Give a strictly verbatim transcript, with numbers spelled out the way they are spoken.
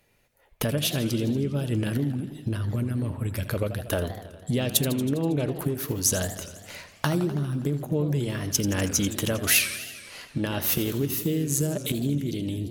tarashangiremu ibaare na rimwe nangwa n'amahuri gakaba gatarimu. Yakira munonga arikwefuuza ati ayi bambe enkombe yange nagiitira busha, nafeerwa efeeza eyimbire